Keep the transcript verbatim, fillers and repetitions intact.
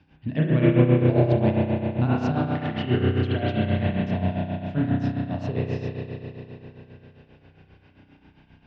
And everybody calls me, not a sound computer scratching their hands. France, Alsace.